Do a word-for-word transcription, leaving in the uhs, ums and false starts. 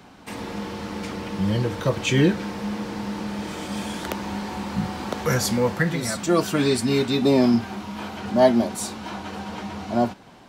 The end of a copper tube. Where's some more printing? Drill through these neodymium magnets, and I've